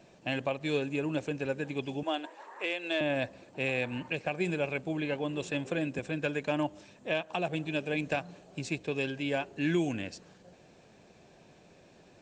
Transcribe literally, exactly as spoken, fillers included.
en el partido del día lunes frente al Atlético Tucumán en eh, eh, el Jardín de la República cuando se enfrente frente al Decano eh, a las veintiuna treinta, insisto, del día lunes.